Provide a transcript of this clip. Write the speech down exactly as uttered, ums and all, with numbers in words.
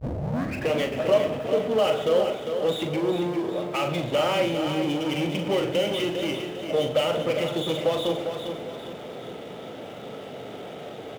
A própria população conseguiu avisar e, e muito importante esse contato para que as pessoas possam